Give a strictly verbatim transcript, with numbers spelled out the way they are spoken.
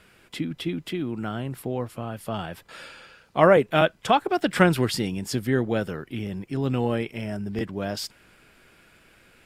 two two two, nine four five five. All right, uh, talk about the trends we're seeing in severe weather in Illinois and the Midwest.